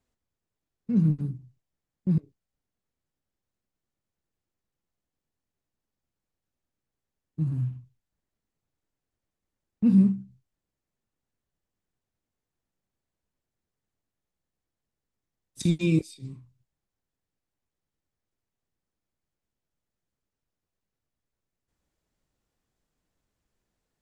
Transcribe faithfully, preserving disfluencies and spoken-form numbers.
Uhum. Uhum. Uhum. Uhum. Sim, sim.